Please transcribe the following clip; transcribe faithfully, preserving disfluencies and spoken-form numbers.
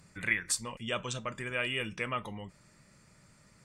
Reels, ¿no? Y ya pues a partir de ahí el tema como